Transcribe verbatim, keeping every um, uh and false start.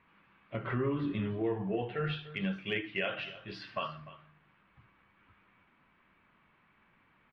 A cruise in warm waters in a sleek yacht is fun.